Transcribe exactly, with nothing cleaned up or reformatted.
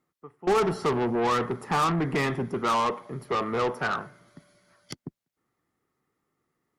Before the Civil War, the town began to develop into a mill town.